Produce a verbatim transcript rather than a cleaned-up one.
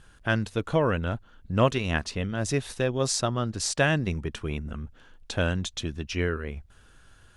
and the coroner, nodding at him as if there was some understanding between them, turned to the jury.